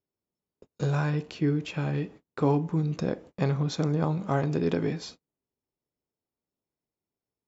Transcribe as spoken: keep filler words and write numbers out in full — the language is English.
Lai Kew Chai, Goh Boon Teck, and Hossan Leong are in the database.